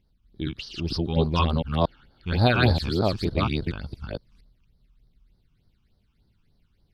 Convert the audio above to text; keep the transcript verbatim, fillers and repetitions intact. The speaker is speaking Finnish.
Yksi uskon vanona, ja hänellä saisi riittää.